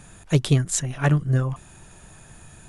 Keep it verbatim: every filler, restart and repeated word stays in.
I can't say. I don't know.